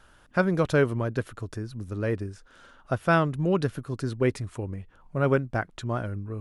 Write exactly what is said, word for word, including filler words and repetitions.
Having got over my difficulties with the ladies, I found more difficulties waiting for me when I went back to my own room.